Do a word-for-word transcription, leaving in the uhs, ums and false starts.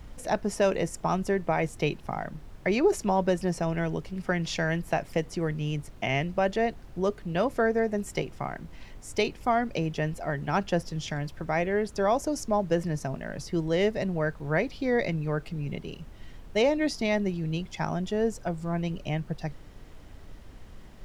This episode is sponsored by State Farm. Are you a small business owner looking for insurance that fits your needs and budget? Look no further than State Farm. State Farm agents are not just insurance providers, they're also small business owners who live and work right here in your community. They understand the unique challenges of running and protecting